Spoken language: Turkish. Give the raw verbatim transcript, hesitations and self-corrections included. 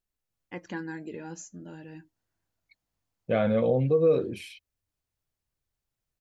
etkenler giriyor aslında araya. Yani onda da